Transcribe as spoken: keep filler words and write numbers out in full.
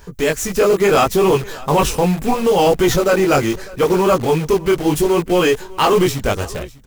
Taxi চালকের আচরণ আমার সম্পূর্ণ অপেশাদারি লাগে যখন ওরা গন্তব্যে পৌঁছানোর পরে আরো বেশি টাকা চায়।